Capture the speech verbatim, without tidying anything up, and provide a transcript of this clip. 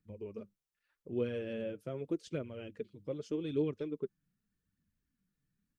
الموضوع ده. و... فما كنتش، لا ما كنت بخلص شغلي الاوفر تايم ده كنت